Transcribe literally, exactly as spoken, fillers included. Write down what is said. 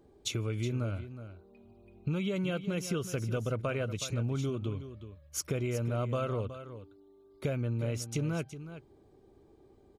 Чего вина? Но я не относился к добропорядочному люду, скорее наоборот. Каменная стена